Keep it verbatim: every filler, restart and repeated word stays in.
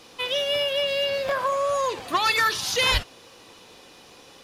Throw your shit!